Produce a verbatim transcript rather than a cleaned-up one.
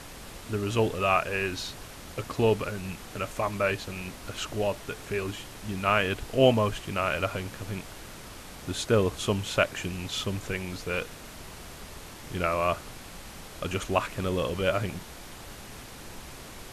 the result of that is a club and, and a fan base and a squad that feels united, almost united. I think I think there's still some sections, some things that, you know, are, are just lacking a little bit. I think